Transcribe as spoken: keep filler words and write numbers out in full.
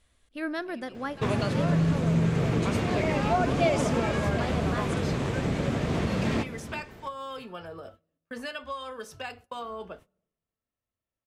He remembered that white was his favorite color. Be respectful, you want to look presentable, respectful, but